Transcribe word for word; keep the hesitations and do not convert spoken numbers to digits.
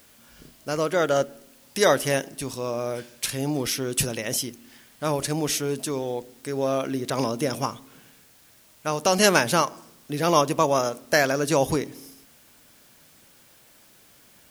来到这儿的第二天，就和陈牧师取得联系，然后陈牧师就给我李长老的电话，然后当天晚上李长老就把我带来了教会。